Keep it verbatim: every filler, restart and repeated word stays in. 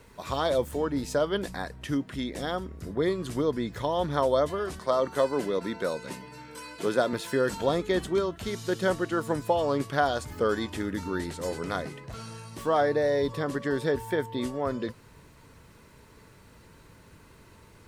A high of forty-seven at two p m Winds will be calm, however, cloud cover will be building. Those atmospheric blankets will keep the temperature from falling past thirty-two degrees overnight. Friday, temperatures hit fifty-one degrees.